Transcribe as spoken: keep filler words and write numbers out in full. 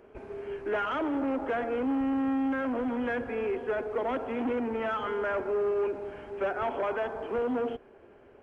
لعمرك إنهم لفي سكرتهم يعمهون فأخذتهم